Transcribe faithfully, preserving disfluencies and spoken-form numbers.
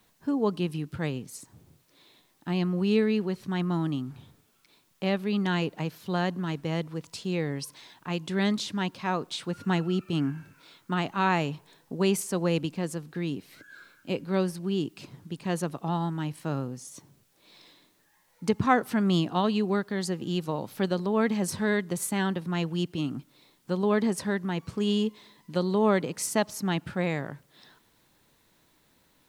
Who will give you praise? I am weary with my moaning. Every night I flood my bed with tears. I drench my couch with my weeping. My eye wastes away because of grief. It grows weak because of all my foes. Depart from me, all you workers of evil, for the Lord has heard the sound of my weeping. The Lord has heard my plea. The Lord accepts my prayer.